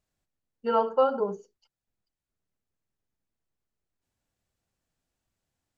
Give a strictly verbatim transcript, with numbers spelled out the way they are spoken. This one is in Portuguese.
E logo foi o doce.